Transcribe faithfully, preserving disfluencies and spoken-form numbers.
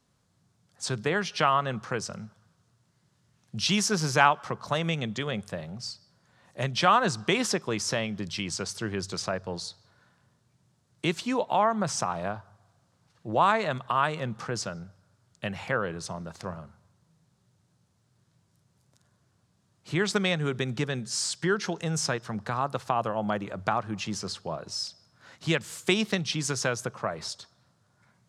So there's John in prison. Jesus is out proclaiming and doing things. And John is basically saying to Jesus through his disciples, if you are Messiah, why am I in prison and Herod is on the throne? Here's the man who had been given spiritual insight from God the Father Almighty about who Jesus was. He had faith in Jesus as the Christ.